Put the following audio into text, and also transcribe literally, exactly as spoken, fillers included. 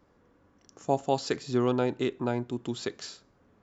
four four six zero nine eight nine two two six